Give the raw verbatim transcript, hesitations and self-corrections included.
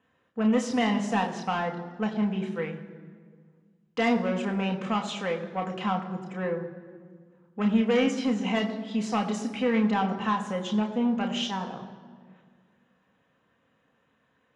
When this man is satisfied, let him be free. Danglars remained prostrate while the count withdrew. When he raised his head, he saw disappearing down the passage nothing but a shadow.